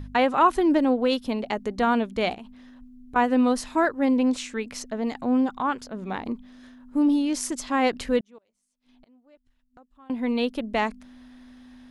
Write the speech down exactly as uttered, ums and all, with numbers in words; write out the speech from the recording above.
I have often been awakened at the dawn of day by the most heart-rending shrieks of an own aunt of mine, whom he used to tie up to a joist and whip upon her naked back